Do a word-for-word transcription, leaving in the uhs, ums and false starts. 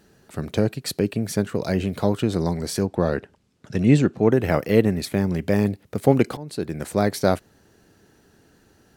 from Turkic-speaking Central Asian cultures along the Silk Road. The news reported how Ed and his family band performed a concert in the Flagstaff